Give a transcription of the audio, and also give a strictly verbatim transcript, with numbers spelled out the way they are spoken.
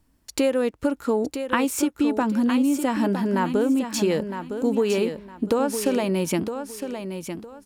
स्टेरइडफोरखौ आइसिपि बांहोनायनि जाहोन होन्नाबो मिथियो, गुबैयै द'ज सोलायनायजों।